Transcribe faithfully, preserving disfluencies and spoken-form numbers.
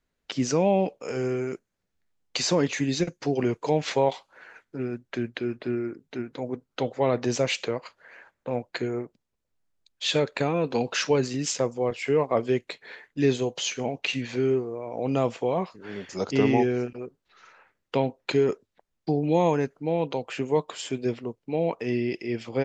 qu'ils ont, euh, qui sont utilisés pour le confort euh, de, de, de, de- donc, donc voilà, des acheteurs. Donc, euh, chacun donc choisit sa voiture avec les options qu'il veut euh, en avoir. Et Exactement. euh, donc, euh, pour moi, honnêtement, donc je vois que ce développement est, est